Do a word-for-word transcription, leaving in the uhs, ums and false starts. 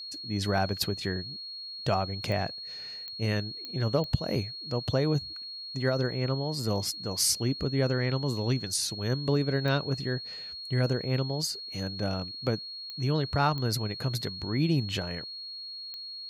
these rabbits with your dog and cat, and you know they'll play. They'll play with your other animals. They'll they'll sleep with the other animals. They'll even swim, believe it or not, with your your other animals. And um, but the only problem is when it comes to breeding giant,